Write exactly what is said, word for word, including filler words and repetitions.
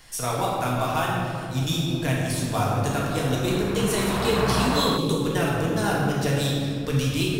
Sarawak tambahan ini bukan isu baru, tetapi yang lebih penting saya fikir jiwa untuk benar-benar menjadi pendidik